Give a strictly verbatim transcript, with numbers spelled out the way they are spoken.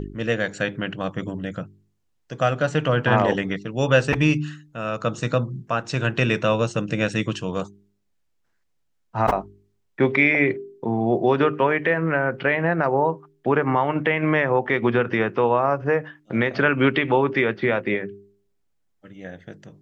मिलेगा एक्साइटमेंट वहां पे घूमने का। तो कालका से टॉय ट्रेन ले हाँ लेंगे फिर, वो वैसे भी अ, कम से कम पाँच छः घंटे लेता होगा, समथिंग ऐसे ही कुछ होगा। हाँ, क्योंकि वो, वो जो टॉय ट्रेन ट्रेन है ना, वो पूरे माउंटेन में होके गुजरती है, तो वहां से हाँ हाँ, नेचुरल ब्यूटी बहुत ही अच्छी आती है। बढ़िया है फिर तो।